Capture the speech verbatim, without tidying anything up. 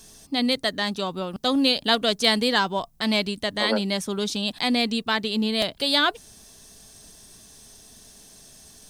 နှစ်နှစ်သက်တမ်းကျော်ပြောသုံးနှစ်လောက်တော့ကြံသေးတာပေါ့ N L D သက်တမ်းအနေနဲ့ဆိုလို့ရှိရင် N L D ပါတီအနေနဲ့ကရား